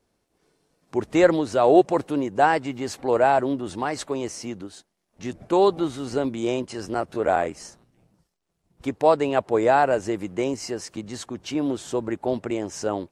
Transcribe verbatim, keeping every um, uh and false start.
por termos a oportunidade de explorar um dos mais conhecidos de todos os ambientes naturais, que podem apoiar as evidências que discutimos sobre compreensão